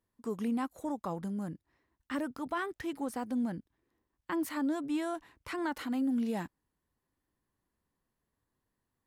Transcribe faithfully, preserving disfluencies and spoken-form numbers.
गोग्लैना खर' गावदोंमोन आरो गोबां थै गजादोंमोन। आं सानो बियो थांना थानाय नंलिया।